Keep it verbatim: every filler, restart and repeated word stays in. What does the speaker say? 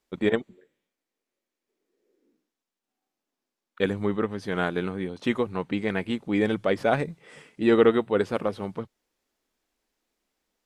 Lo tiene, él es muy profesional, él nos dijo, chicos, no piquen aquí, cuiden el paisaje, y yo creo que por esa razón, pues